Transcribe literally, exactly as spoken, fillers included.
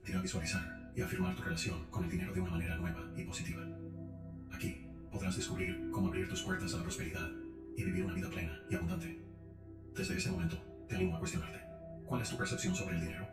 Tira a visualizar y afirmar tu relación con el dinero de una manera nueva y positiva. Aquí podrás descubrir cómo abrir tus puertas a la prosperidad y vivir una vida plena y abundante. Desde ese momento, te animo a cuestionarte. ¿Cuál es tu percepción sobre el dinero?